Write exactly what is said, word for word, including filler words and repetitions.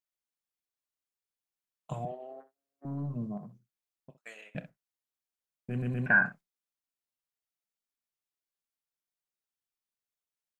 อ๋อโอเคบรรยากาศ